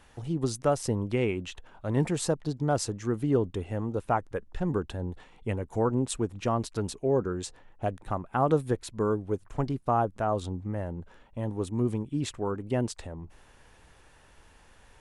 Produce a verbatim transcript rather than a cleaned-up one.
While he was thus engaged, an intercepted message revealed to him the fact that Pemberton, in accordance with Johnston's orders, had come out of Vicksburg with twenty-five thousand men and was moving eastward against him.